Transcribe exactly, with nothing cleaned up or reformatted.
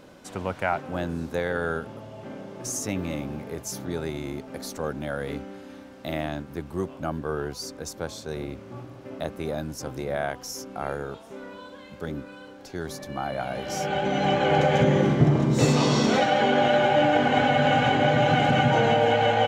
To look at. When they're singing, it's really extraordinary, and the group numbers, especially at the ends of the acts, are bring tears to my eyes.